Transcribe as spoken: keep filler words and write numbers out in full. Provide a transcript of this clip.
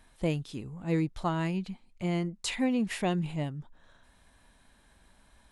"Thank you," I replied, and turning from him,